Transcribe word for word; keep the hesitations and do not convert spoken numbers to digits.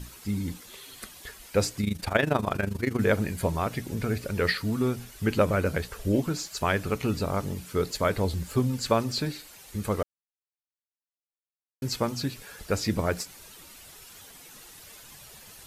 die, dass die Teilnahme an einem regulären Informatikunterricht an der Schule mittlerweile recht hoch ist. Zwei Drittel sagen für zweitausendfünfundzwanzig im Vergleich zu zweitausendzweiundzwanzig, dass sie bereits